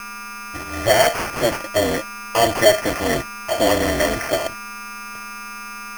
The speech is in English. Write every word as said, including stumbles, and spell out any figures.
That's just an objectively poorly made film.